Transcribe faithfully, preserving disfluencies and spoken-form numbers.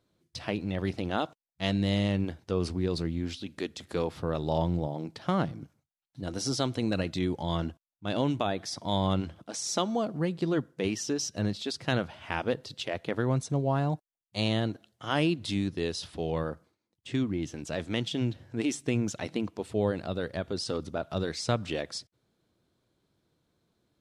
tighten everything up, and then those wheels are usually good to go for a long, long time. Now, this is something that I do on my own bikes on a somewhat regular basis, and it's just kind of habit to check every once in a while. And I do this for two reasons. I've mentioned these things, I think, before in other episodes about other subjects.